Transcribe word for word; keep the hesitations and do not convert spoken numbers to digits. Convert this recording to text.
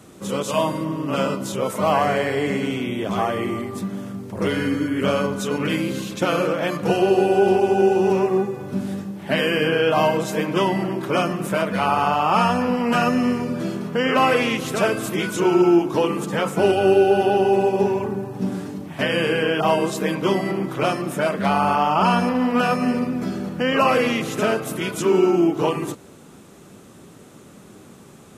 Zur Sonne, zur Freiheit, Brüder zum Lichte empor, hell aus den dunklen Vergangen, leuchtet die Zukunft hervor. Hell aus den dunklen Vergangen, leuchtet die Zukunft